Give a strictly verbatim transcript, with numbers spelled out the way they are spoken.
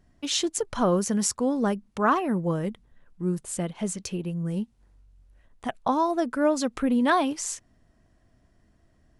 I should suppose in a school like Briarwood, Ruth said hesitatingly, that all the girls are pretty nice.